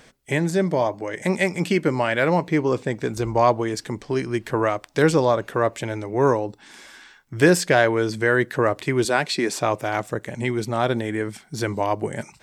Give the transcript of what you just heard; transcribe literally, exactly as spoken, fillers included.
in Zimbabwe, and, and, and keep in mind, I don't want people to think that Zimbabwe is completely corrupt. There's a lot of corruption in the world. This guy was very corrupt. He was actually a South African. He was not a native Zimbabwean.